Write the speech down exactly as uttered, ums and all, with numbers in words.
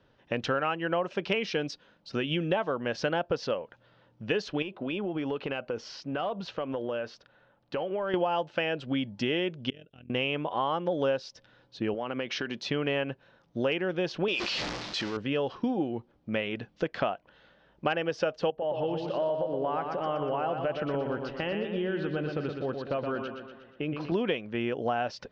and turn on your notifications so that you never miss an episode. This week, we will be looking at the snubs from the list. Don't worry, Wild fans, we did get a name on the list, so you'll want to make sure to tune in later this week to reveal who made the cut. My name is Seth Topol, host of Locked On Wild, veteran of over ten years of Minnesota sports coverage, including the last